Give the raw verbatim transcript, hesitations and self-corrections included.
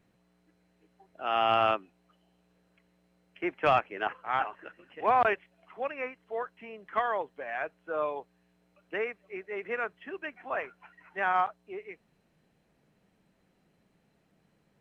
Um, keep talking. Uh, well, it's twenty-eight fourteen Carlsbad, so they've they've hit on two big plays. Now, if